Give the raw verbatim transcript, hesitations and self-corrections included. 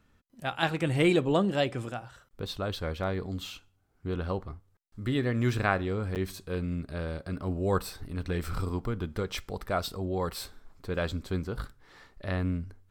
Ja, eigenlijk een hele belangrijke vraag. Beste luisteraar, zou je ons willen helpen? B N R Nieuwsradio heeft een, uh, een award in het leven geroepen. De Dutch Podcast Award twintig twintig. En